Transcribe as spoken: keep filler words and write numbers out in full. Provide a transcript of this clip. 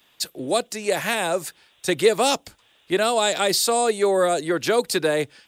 what do you have to give up? You know, I, I saw your uh, your joke today.